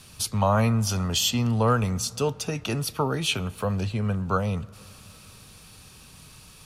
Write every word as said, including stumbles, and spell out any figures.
Minds and machine learning still take inspiration from the human brain.